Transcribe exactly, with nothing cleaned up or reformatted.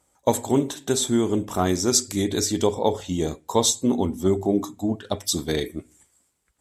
Aufgrund des höheren Preises gilt es jedoch auch hier, Kosten und Wirkung gut abzuwägen.